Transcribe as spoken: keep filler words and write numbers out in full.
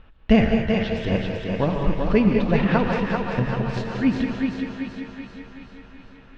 There, there, she said, we're all proclaiming to the house and the whole street.